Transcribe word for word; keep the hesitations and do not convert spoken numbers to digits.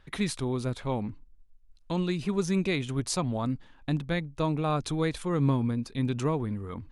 Christo was at home. Only he was engaged with someone and begged Danglars to wait for a moment in the drawing room.